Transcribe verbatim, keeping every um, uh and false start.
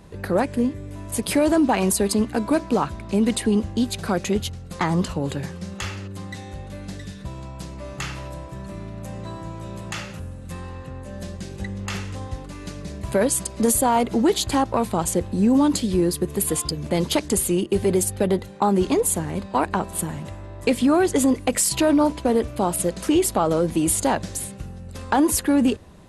correctly, secure them by inserting a grip block in between each cartridge and holder. First, decide which tap or faucet you want to use with the system. Then check to see if it is threaded on the inside or outside. If yours is an external threaded faucet, please follow these steps. Unscrew the